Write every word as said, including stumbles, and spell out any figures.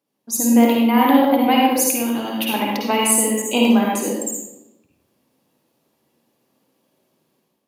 was embedding nano and microscale electronic devices in lenses.